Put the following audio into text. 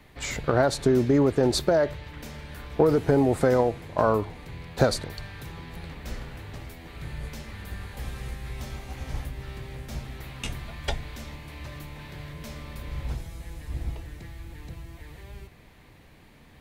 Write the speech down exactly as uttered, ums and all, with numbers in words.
or has to be within spec, or the pin will fail our testing.